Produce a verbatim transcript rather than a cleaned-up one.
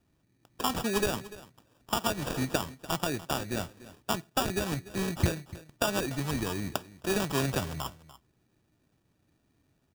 它出量，它开始起涨，它开始带量，那带量的支撑大概一定会犹豫，就像昨天讲的嘛。